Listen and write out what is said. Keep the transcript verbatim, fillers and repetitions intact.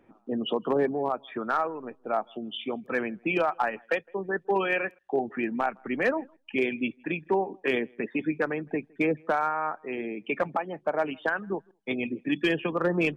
Nosotros hemos accionado nuestra función preventiva a efectos de poder confirmar, primero, que el distrito eh, específicamente qué está, eh, qué campaña está realizando en el distrito y en su corregimiento,